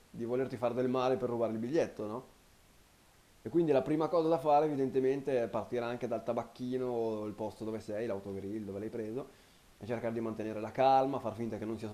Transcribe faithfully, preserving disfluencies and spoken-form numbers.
di volerti fare del male per rubare il biglietto, no? E quindi la prima cosa da fare evidentemente è partire anche dal tabacchino, il posto dove sei, l'autogrill, dove l'hai preso, e cercare di mantenere la calma, far finta che non sia